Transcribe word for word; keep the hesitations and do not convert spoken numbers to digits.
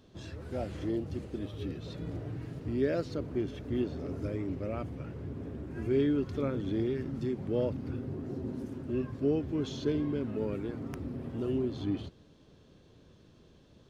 A gente precisa. E essa pesquisa da Embrapa veio trazer de volta um povo sem memória não existe.